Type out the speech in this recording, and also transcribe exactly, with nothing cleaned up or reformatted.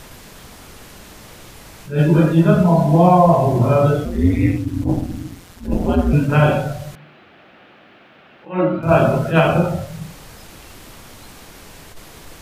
ليؤذنن الله هذا الدين والفاز والفاز يعرف